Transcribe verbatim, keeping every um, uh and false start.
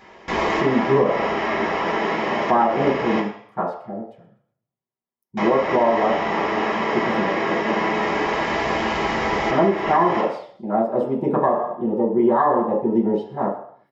Doing good by imitating Christ's character. Worthwhile life because of the character. And let me challenge us, you know, as, as we think about, you know, the reality that believers have.